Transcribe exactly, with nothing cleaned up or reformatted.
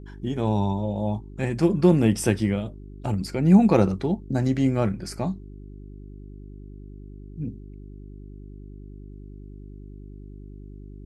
いやー、え、ど、どんな行き先があるんですか？日本からだと何便があるんですか？うん。